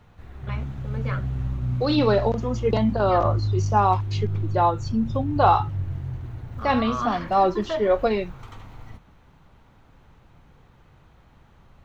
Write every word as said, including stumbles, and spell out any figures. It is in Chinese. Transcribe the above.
来，怎么讲？我以为欧洲这边的学校还是比较轻松的，但没啊，想到就是会